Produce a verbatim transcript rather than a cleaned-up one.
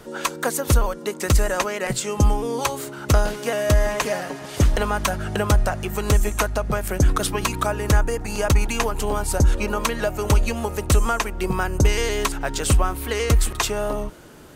Cause I'm so addicted to the way that you move. Uh, yeah, yeah. It don't matter, it don't matter, even if you got a boyfriend. Cause when you calling a baby, I be the one to answer. You know me loving when you move into my rhythm and bass. I just want flex with you.